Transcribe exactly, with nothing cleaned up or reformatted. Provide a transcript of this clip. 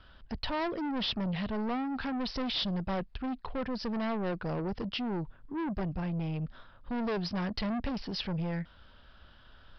A tall Englishman had a long conversation about three-quarters of an hour ago with a Jew, Reuben by name, who lives not ten paces from here.